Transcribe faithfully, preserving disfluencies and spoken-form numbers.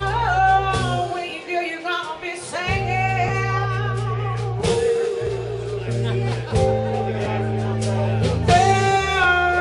Oh, when you do, you're gonna be singing.